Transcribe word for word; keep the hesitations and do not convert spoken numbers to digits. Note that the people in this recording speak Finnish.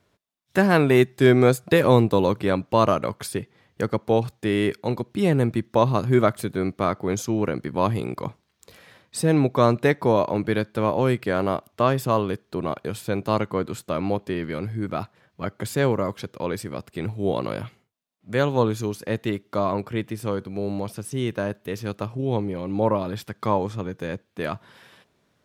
Tähän liittyy myös deontologian paradoksi, joka pohtii, onko pienempi paha hyväksytympää kuin suurempi vahinko. Sen mukaan tekoa on pidettävä oikeana tai sallittuna, jos sen tarkoitus tai motiivi on hyvä, vaikka seuraukset olisivatkin huonoja. Velvollisuusetiikkaa on kritisoitu muun muassa siitä, ettei se ota huomioon moraalista kausaliteettia.